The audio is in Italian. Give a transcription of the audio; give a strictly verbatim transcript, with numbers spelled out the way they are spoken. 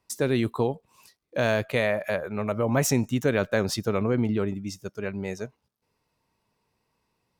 Mister Yuko, eh, che eh, non avevo mai sentito, in realtà è un sito da nove milioni di visitatori al mese.